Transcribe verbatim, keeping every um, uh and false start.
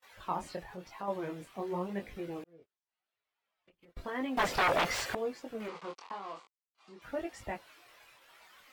cost of hotel rooms along the Camino route. If you're planning to stay exclusively in hotels, you could expect